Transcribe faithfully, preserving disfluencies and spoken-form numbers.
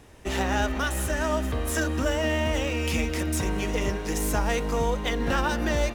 Have myself to blame. Can't continue in this cycle and not make